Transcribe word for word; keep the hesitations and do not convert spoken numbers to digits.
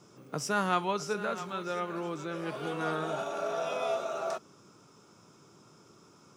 اصلا حواس دست من دارم روزه میخونم.